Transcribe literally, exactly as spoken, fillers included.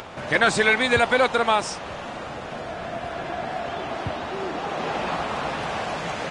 Que no se le olvide la pelota más.